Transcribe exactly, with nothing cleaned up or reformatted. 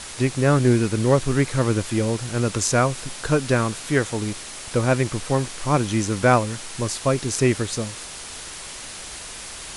Dick now knew that the North would recover the field, and that the South, cut down fearfully, though having performed prodigies of valor, must fight to save herself.